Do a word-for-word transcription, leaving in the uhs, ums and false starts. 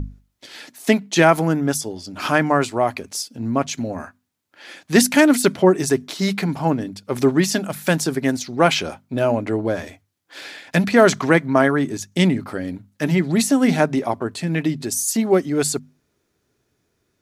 Think Javelin missiles and HIMARS rockets, and much more. This kind of support is a key component of the recent offensive against Russia now underway. N P R's Greg Myrie is in Ukraine, and he recently had the opportunity to see what U S